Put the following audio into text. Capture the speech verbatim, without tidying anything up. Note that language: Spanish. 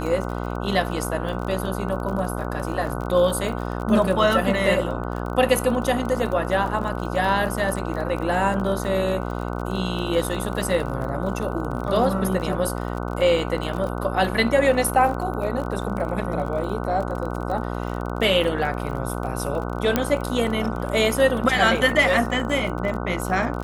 y la fiesta no empezó sino como hasta casi las doce, porque no puedo mucha creerlo. gente porque es que mucha gente llegó allá a maquillarse, a seguir arreglándose, y eso hizo que se demorara mucho. Uno, dos, Ay, pues teníamos eh, teníamos al frente había un estanco, bueno, entonces compramos el trago ahí, ta, ta, ta, ta, ta. Pero la que nos pasó, yo no sé quién, en, eso era un bueno, challenge. Antes de, antes de, de empezar,